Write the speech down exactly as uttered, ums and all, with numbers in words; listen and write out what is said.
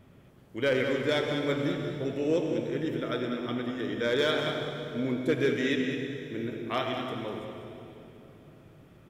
ولا يعود ذاك المولي حضور من ألف العدم العملية إلى ياء منتدبين من عائلة الموت.